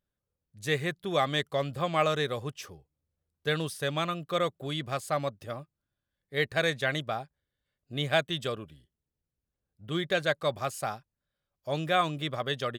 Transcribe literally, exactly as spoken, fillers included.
ଯେହେତୁ ଆମେ କନ୍ଧମାଳରେ ରହୁଛୁ, ତେଣୁ ସେମାନଙ୍କର କୁଇ ଭାଷା ମଧ୍ୟ ଏଠାରେ ଜାଣିବା ନିହାତି ଜରୁରୀ । ଦୁଇଟାଯାକ ଭାଷା ଅଙ୍ଗାଅଙ୍ଗୀ ଭାବେ ଜଡ଼ିତ ।